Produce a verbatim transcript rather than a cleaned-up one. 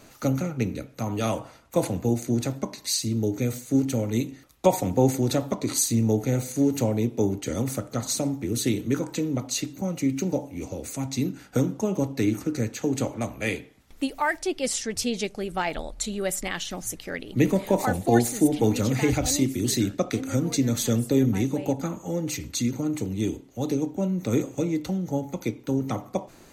更加令人擔憂。國防部負責北極事務嘅副助理國防部負責北極事務嘅副助理部長弗格森表示，美國正密切關注中國如何發展響該個地區嘅操作能力。The Arctic is strategically vital to U S national security. 美國國防部副部長希克斯表示，北極響戰略上對美國國家安全至關重要。我哋嘅軍隊可以通過北極到達北